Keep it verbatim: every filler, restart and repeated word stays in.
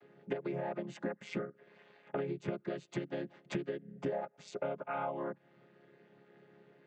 that we have in Scripture. I mean, he took us to the to the depths of our